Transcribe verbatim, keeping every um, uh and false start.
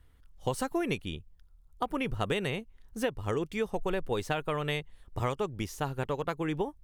সঁচাকৈ নেকি? আপুনি ভাবেনে যে ভাৰতীয়সকলে পইচাৰ কাৰণে ভাৰতক বিশ্বাসঘাতকতা কৰিব?